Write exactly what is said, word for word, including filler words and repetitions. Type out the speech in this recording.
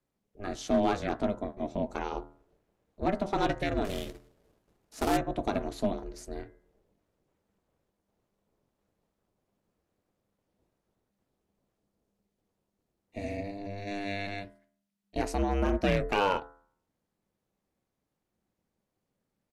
小アジア、トルコの方から割と離れているのに、サラエボとかでもそうなんですね。へえ。いや、その、なんというか、